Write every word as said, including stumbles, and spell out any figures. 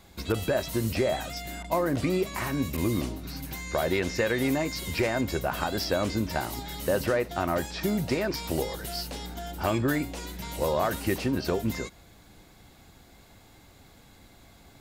The best in jazz, R and B, and blues. Friday and Saturday nights, jam to the hottest sounds in town. That's right, on our two dance floors. Hungry? Well, our kitchen is open till